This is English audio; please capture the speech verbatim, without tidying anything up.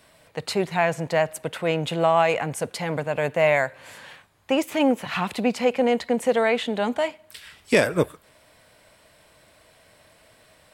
the two thousand deaths between July and September that are there. These things have to be taken into consideration, don't they? Yeah, look,